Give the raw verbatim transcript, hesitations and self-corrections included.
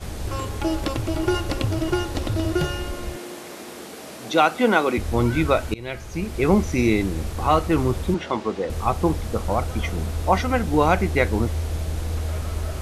জাতীয় নাগরিক পঞ্জি বা এনআরসি এবং সিএএ নিয়ে ভারতের মুসলিম সম্প্রদায় আতঙ্কিত হওয়ার কিছু নেই। অসমের গুয়াহাটিতে এক